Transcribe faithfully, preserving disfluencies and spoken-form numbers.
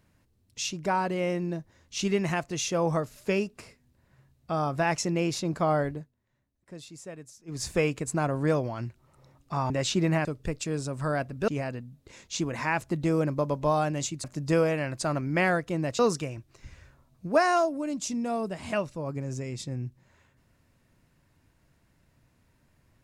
she got in. She didn't have to show her fake uh, vaccination card because she said it's it was fake. It's not a real one. Um, that she didn't have to take pictures of her at the building. She had to, she would have to do it and blah, blah, blah. And then she'd have to do it. And it's un-American. That Bills game. Well, wouldn't you know, the health organization